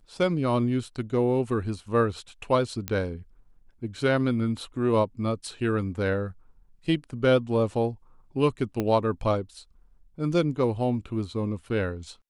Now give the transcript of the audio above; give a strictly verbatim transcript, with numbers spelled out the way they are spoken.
Semyon used to go over his verst twice a day, examine and screw up nuts here and there, keep the bed level, look at the water pipes, and then go home to his own affairs.